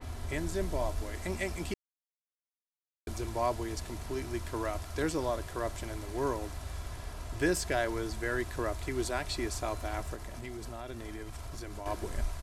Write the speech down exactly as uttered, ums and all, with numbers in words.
in Zimbabwe, and, and, and keep Zimbabwe is completely corrupt. There's a lot of corruption in the world. This guy was very corrupt. He was actually a South African. He was not a native Zimbabwean.